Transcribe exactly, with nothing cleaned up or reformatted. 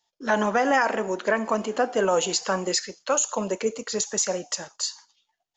La novel·la ha rebut gran quantitat d'elogis tant d'escriptors com de crítics especialitzats.